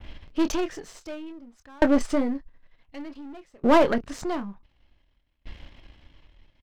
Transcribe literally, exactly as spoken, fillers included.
He takes it stained and scarred with sin, and then he makes it white like the snow.